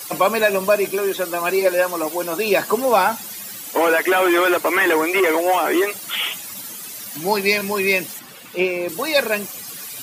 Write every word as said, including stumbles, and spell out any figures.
Pamela Lombardi y Claudio Santamaría le damos los buenos días. ¿Cómo va? Hola Claudio, hola Pamela, buen día, ¿cómo va? ¿Bien? Muy bien, muy bien. Eh, voy a arrancar